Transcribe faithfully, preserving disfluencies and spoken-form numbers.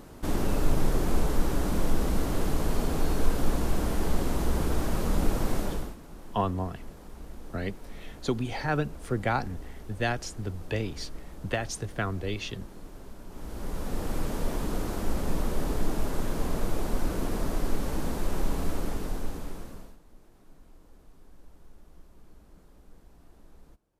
online, right? So we haven't forgotten that's the base, that's the foundation.